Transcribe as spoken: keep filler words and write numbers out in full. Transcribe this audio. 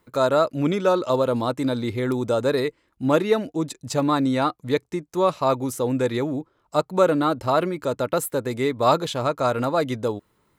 ಪ್ರಕಾರ ಮುನಿಲಾಲ್ ಅವರ ಮಾತಿನಲ್ಲಿ ಹೇಳುವುದಾದರೆ, ಮರಿಯಮ್ ಉಜ್ ಝಮಾನಿಯ ವ್ಯಕ್ತಿತ್ವ ಹಾಗೂ ಸೌಂದರ್ಯವು ಅಕ್ಬರನ ಧಾರ್ಮಿಕ ತಟಸ್ಥತೆಗೆ ಭಾಗಶಃ ಕಾರಣವಾಗಿದ್ದವು.